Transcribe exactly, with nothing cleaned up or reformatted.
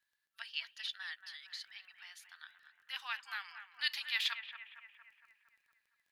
Vad heter sån här tyg som hänger på hästarna? Det har ett namn. Nu tänker jag köpa...